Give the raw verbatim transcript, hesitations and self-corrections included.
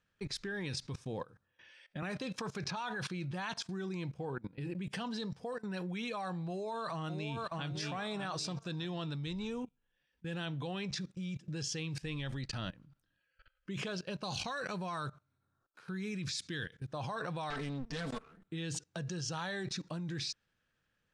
experienced before. And I think for photography, that's really important. It becomes important that we are more on more the, on I'm the, trying out the, something new on the menu than I'm going to eat the same thing every time. Because at the heart of our creative spirit, at the heart of our endeavor is a desire to understand